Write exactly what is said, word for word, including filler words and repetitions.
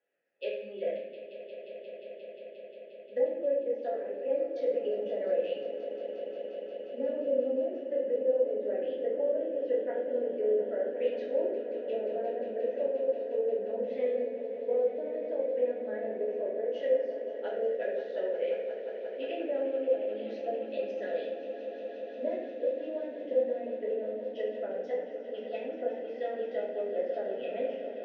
if needed. Then click the Start icon to begin generating. Now the moment the video is ready, the quality is surprisingly good for a free tool. You have random visuals, fluid motion, while some results may have minor visual glitches, others are so good. You can download it and use them instantly. Next, if you want to generate videos just from text, you can, but you still need to upload the starting image.